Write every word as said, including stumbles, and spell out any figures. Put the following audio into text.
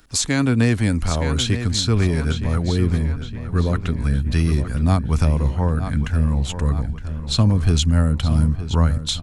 The Scandinavian powers he conciliated by waving, reluctantly indeed, and not without a hard internal struggle, some of his maritime rights.